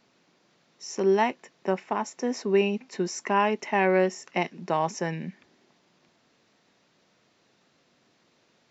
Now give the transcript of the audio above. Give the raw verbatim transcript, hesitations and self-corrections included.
Select The fastest Way to SkyTerrace At Dawson